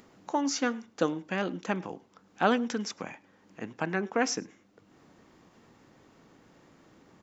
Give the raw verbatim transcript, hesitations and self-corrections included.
Kwan Siang Tng Temple, Ellington Square and Pandan Crescent.